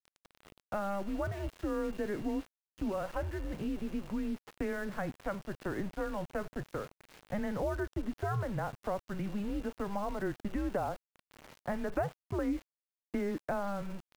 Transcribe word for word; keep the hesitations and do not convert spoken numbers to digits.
Uh, we want to ensure that it roasts to one hundred eighty degrees Fahrenheit temperature, internal temperature. And in order to determine that properly, we need a thermometer to do that. And the best place is, um,